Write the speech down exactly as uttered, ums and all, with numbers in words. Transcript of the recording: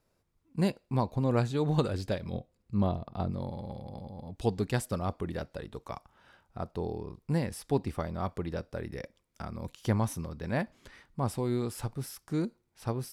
ね、まあこのラジオボーダー自体もまああのポッドキャストのアプリだったりとか、あとね Spotify のアプリだったりであの聞けますのでね、まあそういうサブスクサブス